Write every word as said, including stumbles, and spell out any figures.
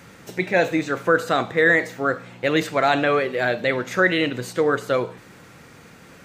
It's because these are first-time parents. For at least what I know, it, uh, they were traded into the store, so